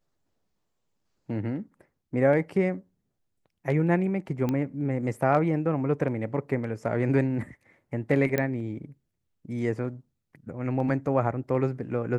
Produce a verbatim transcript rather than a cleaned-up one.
Ujú. Mira, ve que hay un anime que yo me, me, me estaba viendo, no me lo terminé porque me lo estaba viendo en, en Telegram y, y eso, en un momento bajaron todos los, vi- lo- los